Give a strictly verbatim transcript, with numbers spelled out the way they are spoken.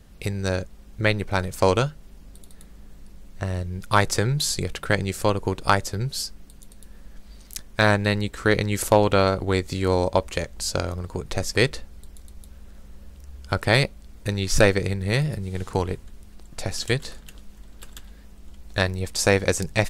in the Mania Planet folder, and items, you have to create a new folder called items, and then you create a new folder with your object. So I'm going to call it testvid. Okay, and you save it in here, and you're going to call it testvid, and you have to save it as an F